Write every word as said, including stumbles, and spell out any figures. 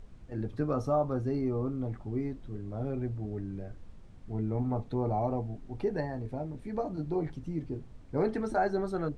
اللي بتبقى صعبة زي قلنا الكويت والمغرب وال... واللي هم بتوع العرب وكده يعني، فاهم؟ في بعض الدول كتير كده. لو انت مثلا عايزة مثلا